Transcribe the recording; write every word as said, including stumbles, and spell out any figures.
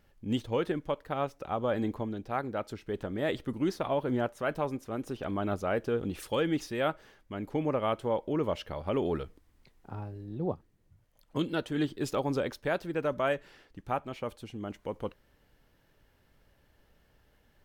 Nicht heute im Podcast, aber in den kommenden Tagen, dazu später mehr. Ich begrüße auch im Jahr zwanzig zwanzig an meiner Seite, und ich freue mich sehr, meinen Co-Moderator Ole Waschkau. Hallo Ole. Hallo. Und natürlich ist auch unser Experte wieder dabei, die Partnerschaft zwischen meinsportpodcast